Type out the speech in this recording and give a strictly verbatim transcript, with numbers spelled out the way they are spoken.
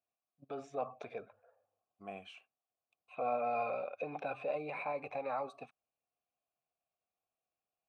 بالظبط كده. ماشي. فانت في اي حاجة تانية عاوز